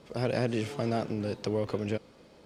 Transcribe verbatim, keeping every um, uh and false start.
How, how did you find that in the, the World Cup in general?